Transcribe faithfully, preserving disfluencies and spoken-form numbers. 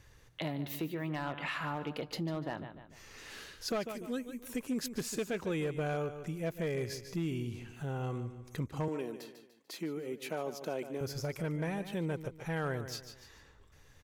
and figuring out how to get to know them. So, I, like, thinking specifically about the F A S D um, component to a child's diagnosis, I can imagine that the parents